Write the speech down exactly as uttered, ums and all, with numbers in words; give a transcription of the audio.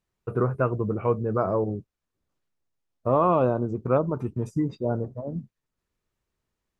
فتروح تاخده بالحضن بقى و... اه يعني ذكريات ما تتنسيش يعني، فاهم.